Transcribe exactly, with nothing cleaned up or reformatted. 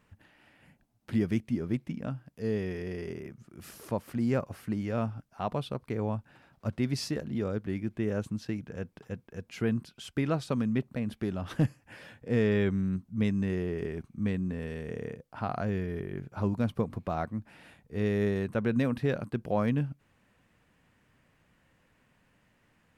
bliver vigtigere og vigtigere, øh, for flere og flere arbejdsopgaver. Og det vi ser lige i øjeblikket, det er sådan set, at, at, at Trent spiller som en midtbanespiller, øhm, men, øh, men øh, har, øh, har udgangspunkt på bakken. Øh, der bliver nævnt her De Bruyne.